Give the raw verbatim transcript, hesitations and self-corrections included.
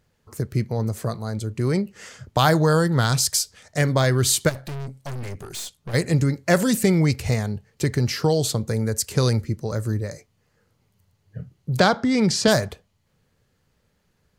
that people on the front lines are doing by wearing masks and by respecting our neighbors, right? And doing everything we can to control something that's killing people every day. Yep. That being said,